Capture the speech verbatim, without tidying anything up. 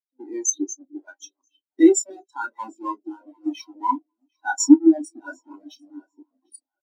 به اسم رسیدن بچه ها. اسم تنها زیاد کردن شما تأثیری است که از دانش شما